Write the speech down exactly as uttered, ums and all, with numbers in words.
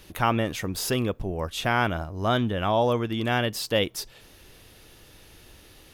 Comments from Singapore, China, London, all over the United States.